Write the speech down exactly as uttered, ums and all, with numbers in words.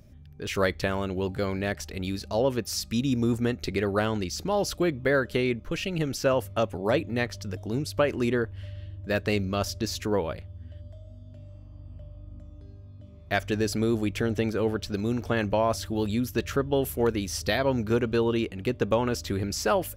The Shrike Talon will go next and use all of its speedy movement to get around the small squig barricade, pushing himself up right next to the Gloomspite leader that they must destroy. After this move, we turn things over to the Moon Clan boss, who will use the triple for the Stab 'em Good ability and get the bonus to himself